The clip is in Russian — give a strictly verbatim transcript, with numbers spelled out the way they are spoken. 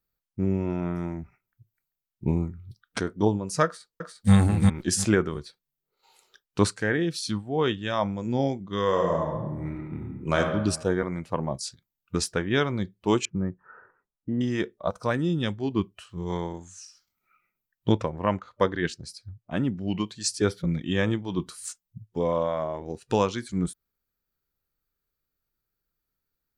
м- м- как Goldman Sachs mm-hmm. исследовать, то, скорее всего, я много найду достоверной информации. Достоверной, точной. И отклонения будут в, ну, там, в рамках погрешности. Они будут, естественно, и они будут в, в положительную сторону.